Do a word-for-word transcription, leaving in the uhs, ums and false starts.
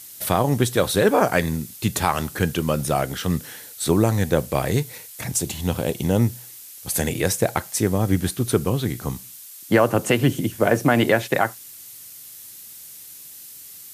Erfahrung, bist ja auch selber ein Titan, könnte man sagen. Schon so lange dabei. Kannst du dich noch erinnern, was deine erste Aktie war? Wie bist du zur Börse gekommen? Ja, tatsächlich. Ich weiß, meine erste Aktie